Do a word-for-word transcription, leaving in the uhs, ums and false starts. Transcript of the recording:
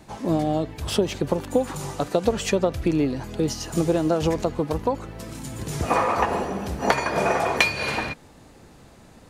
э, кусочки прутков, от которых что-то отпилили. То есть, например, даже вот такой пруток.